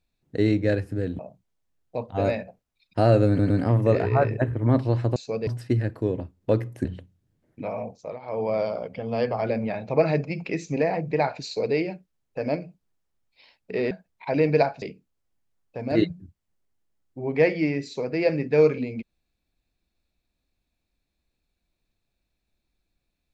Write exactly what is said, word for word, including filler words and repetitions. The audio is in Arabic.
اي جاريث بيل. طب ه- تمام. هذا من من افضل، هذه إيه، اخر مرة السعودية. حضرت فيها كورة وقت ال- لا بصراحة هو كان لعيب عالمي يعني. طب أنا هديك اسم لاعب بيلعب في السعودية. تمام. إيه، حاليا بيلعب في السعودية. اي. تمام. وجاي السعودية من الدوري الإنجليزي.